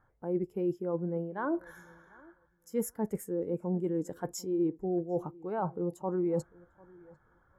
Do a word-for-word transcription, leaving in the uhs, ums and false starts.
아이비케이 기업은행이랑 지에스칼텍스의 경기를 이제 같이 보고 갔고요. 그리고 저를 위해서